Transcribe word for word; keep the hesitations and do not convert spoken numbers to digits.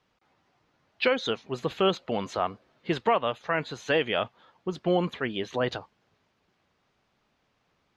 Joseph was the first-born son; his brother, Francis Xavier, was born three years later.